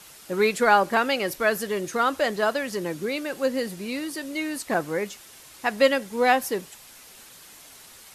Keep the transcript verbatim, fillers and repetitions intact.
The retrial coming as President Trump and others in agreement with his views of news coverage have been aggressive